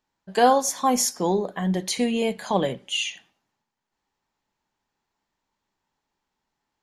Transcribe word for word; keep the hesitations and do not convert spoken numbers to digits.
A girls' high school and a two-year college.